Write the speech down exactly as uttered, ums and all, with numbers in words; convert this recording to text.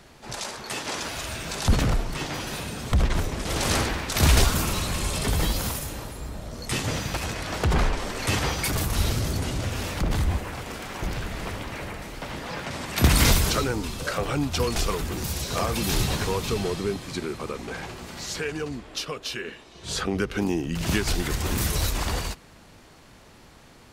자넨 강한 전사로군. 아군이 거점 어드밴티지를 받았네. 세 명 처치. 상대편이 이기게 생겼군.